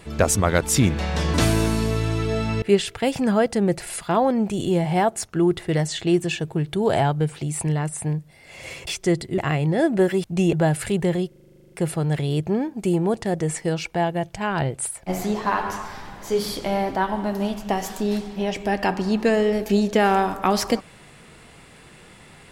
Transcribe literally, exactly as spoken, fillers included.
das Magazin. Wir sprechen heute mit Frauen, die ihr Herzblut für das schlesische Kulturerbe fließen lassen. Eine berichtet die über Friederike von Rheden, die Mutter des Hirschberger Tals. Sie hat sich äh, darum bemüht, dass die Hirschberger Bibel wieder ausgetragen